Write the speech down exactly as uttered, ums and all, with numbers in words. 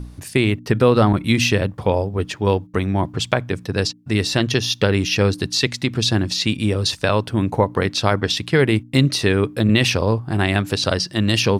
feed. To build on what you shared, Paul, which will bring more perspective to this, the Accenture study shows that sixty percent of C E Os fail to incorporate cybersecurity into initial, and I emphasize initial,